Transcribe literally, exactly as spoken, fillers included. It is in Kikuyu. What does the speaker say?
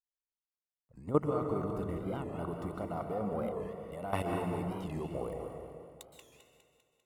Nĩ ũndũ wa kwĩrutanĩria na gũtuĩka namba ĩmwe, nĩ araheirwo mũithikiri ũmwe.